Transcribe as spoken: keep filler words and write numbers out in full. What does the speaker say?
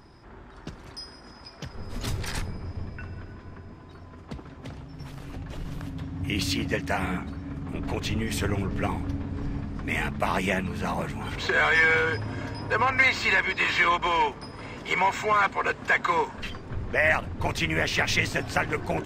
Ici, Delta un. On continue selon le plan. Mais un paria nous a rejoints. Sérieux? Demande-lui s'il a vu des géobos. Il m'en faut un pour notre taco. Merde, continue à chercher cette salle de compte.